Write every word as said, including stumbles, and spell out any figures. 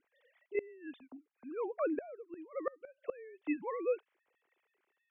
He is, you know, undoubtedly one of our best players. He's one of the